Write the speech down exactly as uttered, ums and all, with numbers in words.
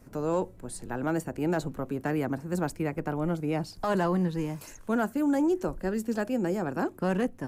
Todo, pues el alma de esta tienda, su propietaria, Mercedes Bastida. ¿Qué tal? Buenos días. Hola, buenos días. Bueno, hace un añito que abristeis la tienda ya, ¿verdad? Correcto.